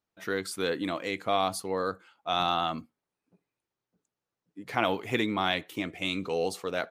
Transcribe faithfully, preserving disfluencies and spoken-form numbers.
metrics that, you know, A C O S or um, kind of hitting my campaign goals for that